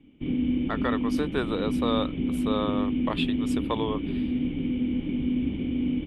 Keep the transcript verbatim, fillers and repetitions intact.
Ah, cara, com certeza. Essa, essa parte aí que você falou